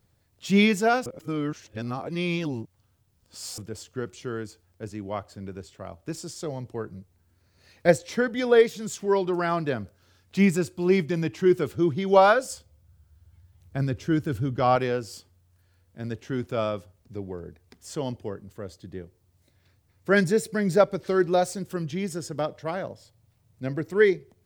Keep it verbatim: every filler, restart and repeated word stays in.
Jesus, the scriptures as he walks into this trial. This is so important. As tribulation swirled around him, Jesus believed in the truth of who he was, and the truth of who God is, and the truth of the Word. It's so important for us to do. Friends, this brings up a third lesson from Jesus about trials. Number three,